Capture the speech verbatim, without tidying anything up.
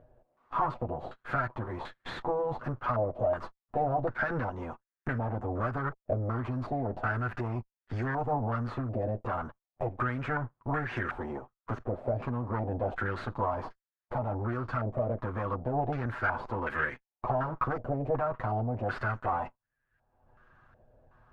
Hospitals, factories, schools, and power plants, they all depend on you. No matter the weather, emergency, or time of day, you're the ones who get it done. At Grainger, we're here for you with professional-grade industrial supplies. Count on real-time product availability and fast delivery. Call click grainger dot com or just stop by.